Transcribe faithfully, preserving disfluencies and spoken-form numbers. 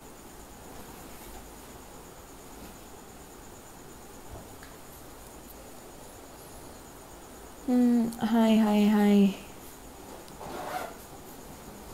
Hmm, hi, hi, hi.